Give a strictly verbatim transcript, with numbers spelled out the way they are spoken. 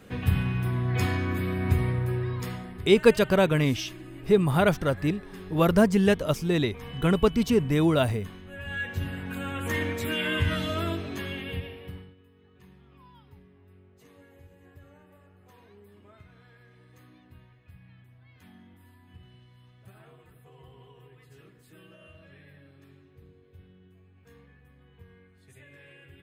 एकचक्रा गणेश हे महाराष्ट्रातील वर्धा जिल्ह्यात असलेले गणपतीचे देऊळ आहे.